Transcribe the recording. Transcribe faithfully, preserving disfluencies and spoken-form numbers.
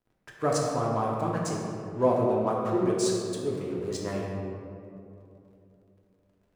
to gratify my vanity rather than my prudence to reveal his name.